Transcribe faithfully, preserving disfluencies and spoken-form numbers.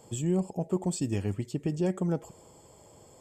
mesure, on peut considérer Wikipédia comme la première